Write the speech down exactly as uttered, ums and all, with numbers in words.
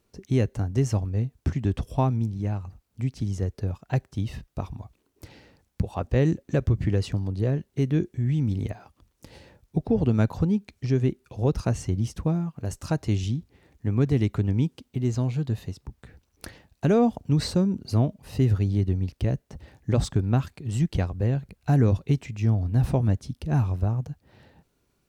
et atteint désormais plus de trois milliards d'utilisateurs actifs par mois. Pour rappel, la population mondiale est de huit milliards. Au cours de ma chronique, je vais retracer l'histoire, la stratégie, le modèle économique et les enjeux de Facebook. Alors, nous sommes en février deux mille quatre, lorsque Mark Zuckerberg, alors étudiant en informatique à Harvard,